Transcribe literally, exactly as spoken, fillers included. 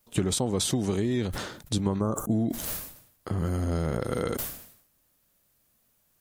que le son va s'ouvrir du moment où euh,